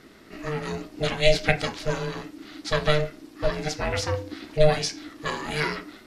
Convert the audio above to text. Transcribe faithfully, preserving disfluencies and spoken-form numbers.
uh, what I expected from someone running this Microsoft. Anyways, uh, yeah,